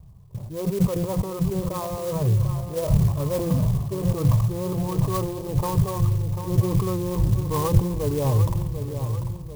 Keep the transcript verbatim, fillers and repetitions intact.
ये भी पंद्रह सौ रुपये का आया है भाई। ये अगर इसके शेयर मूड को दिखाऊँ तो ये देख लो, ये बहुत ही बढ़िया है।